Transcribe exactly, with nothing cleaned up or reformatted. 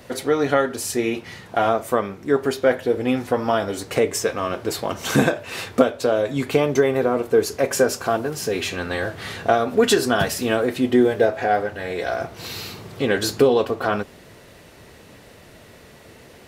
It's really hard to see uh, from your perspective, and even from mine. There's a keg sitting on it, this one. But uh, you can drain it out if there's excess condensation in there, um, which is nice, you know, if you do end up having a, uh, you know, just build up of condensation.